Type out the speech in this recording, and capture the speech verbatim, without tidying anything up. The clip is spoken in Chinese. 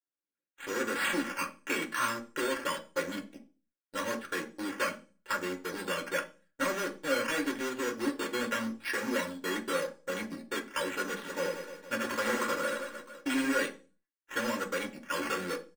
所谓的市场给他多少本益比，然后就可以估算他的一个目标价。然后呢，呃，还有一个就是说，如果真的当全网的一个本益比被调升的时候，那就很有可能因为全网的本益比调升了，